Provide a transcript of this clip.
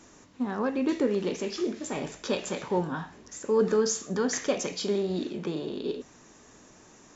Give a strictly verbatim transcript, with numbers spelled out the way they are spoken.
ya what do you do to relax actually because I have cats at home ah so those those cats actually they